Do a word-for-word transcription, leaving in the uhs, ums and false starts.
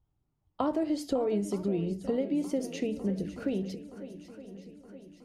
Other historians agree Polybius' treatment of Crete